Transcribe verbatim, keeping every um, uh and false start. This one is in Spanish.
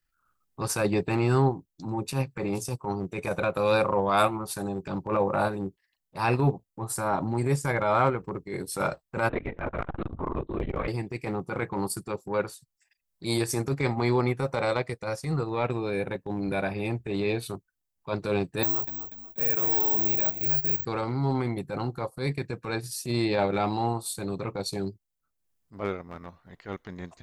O sea, yo he tenido muchas experiencias con gente que ha tratado de robarme, o sea, en el campo laboral. Y es algo, o sea, muy desagradable porque, o sea, trate que está trabajando por lo tuyo. Hay gente que no te reconoce tu esfuerzo. Y yo siento que es muy bonita tarea la que estás haciendo, Eduardo, de recomendar a gente y eso, cuanto al tema. Pero mira, fíjate que ahora mismo me invitaron a un café. ¿Qué te parece si hablamos en otra ocasión? Vale, hermano, hay que quedar al pendiente.